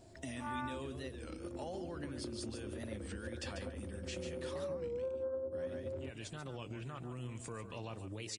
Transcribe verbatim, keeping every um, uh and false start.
And we know that all organisms live in a very tight energy economy, right? Yeah, there's not a lot, there's not room for a, a lot of waste